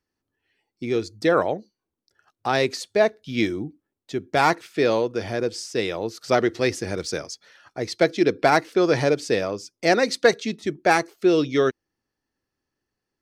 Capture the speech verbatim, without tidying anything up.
He goes, Daryl, I expect you to backfill the head of sales because I replaced the head of sales. I expect you to backfill the head of sales, and I expect you to backfill your